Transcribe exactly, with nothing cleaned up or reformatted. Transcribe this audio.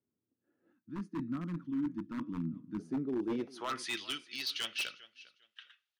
This did not include the doubling the single lead Swansea Loop East Junction.